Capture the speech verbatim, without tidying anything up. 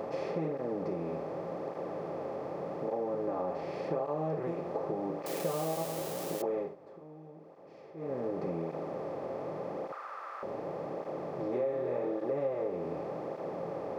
candy. Mona shari kucha wetu chindi. Yelele.